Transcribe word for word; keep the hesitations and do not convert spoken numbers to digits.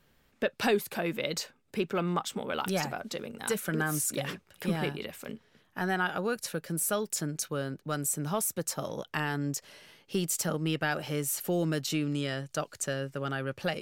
But post-COVID, people are much more relaxed yeah. about doing that. Different it's, landscape. Yeah, completely yeah. different. And then I worked for a consultant once in the hospital, and he'd told me about his former junior doctor, the one I replaced.